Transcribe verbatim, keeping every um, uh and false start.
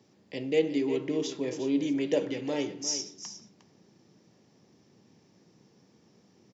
And then there were those who have already made up their minds.